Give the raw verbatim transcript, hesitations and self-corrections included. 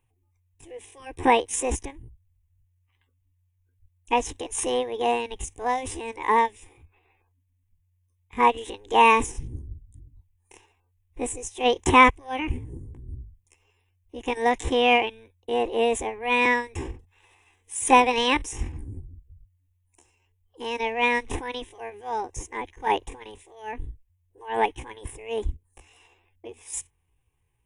through four-plate system. As you can see, we get an explosion of hydrogen gas. This is straight tap water. You can look here and it is around seven amps and around twenty-four volts, not quite twenty-four, more like twenty-three. We've